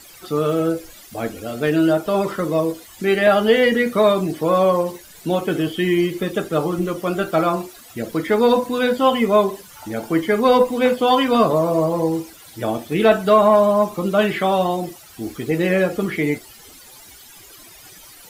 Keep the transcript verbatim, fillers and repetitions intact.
Baila avec la ton cheval, mais l'herné comme fort. Monte dessus, faites par une pointe de talent. Y'a pas de chevaux pour les rivaux, y'a pas de chevaux pour les rivaux. Y'a un tri là-dedans, comme dans les chambres, ou que des comme chez les